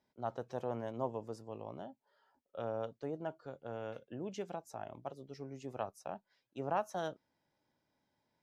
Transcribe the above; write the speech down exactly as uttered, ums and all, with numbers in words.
na te tereny nowo wyzwolone, to jednak ludzie wracają, bardzo dużo ludzi wraca i wraca